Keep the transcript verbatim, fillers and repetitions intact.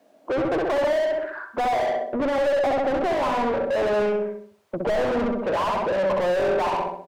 basically, but, you know, I think one is getting dressed in clothes that